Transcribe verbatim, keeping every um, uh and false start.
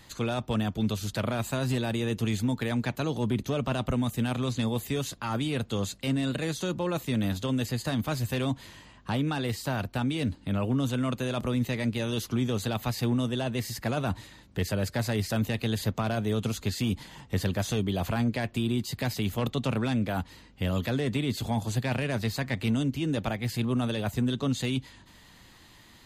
La pone a punto sus terrazas y el área de turismo crea un catálogo virtual para promocionar los negocios abiertos. En el resto de poblaciones donde se está en fase cero hay malestar también en algunos del norte de la provincia que han quedado excluidos de la fase uno de la desescalada, pese a la escasa distancia que les separa de otros que sí. Es el caso de Vilafranca, Tirich, Castellforto, Torreblanca. El alcalde de Tirich, Juan José Carreras, destaca que no entiende para qué sirve una delegación del Consell